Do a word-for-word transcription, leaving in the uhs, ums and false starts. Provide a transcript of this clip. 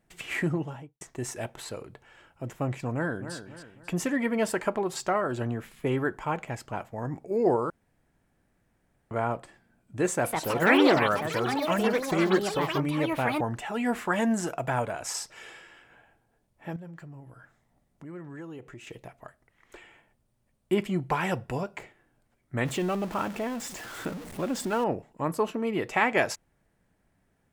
If you liked this episode of The Functional Nerds, Nerds, consider giving us a couple of stars on your favorite podcast platform, or about this episode or any of our episodes on your favorite social media platform. Tell your friends about us. Have them come over. We would really appreciate that part. If you buy a book mentioned on the podcast, let us know on social media. Tag us.